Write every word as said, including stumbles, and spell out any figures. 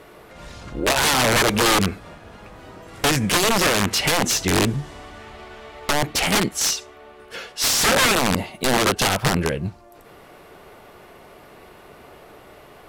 Wow, what a game. These games are intense, dude. Intense. Soaring into the top one hundred.